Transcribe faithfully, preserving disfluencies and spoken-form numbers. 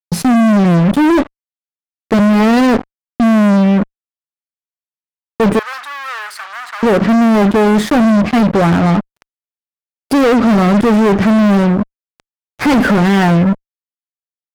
是就是感觉嗯，我觉得就是小猫小狗它们的就是寿命太短了，这有可能就是它们太可爱了，